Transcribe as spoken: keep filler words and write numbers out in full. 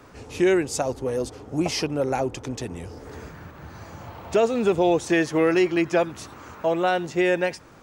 Here in South Wales, we shouldn't allow to continue. Dozens of horses were illegally dumped on land here next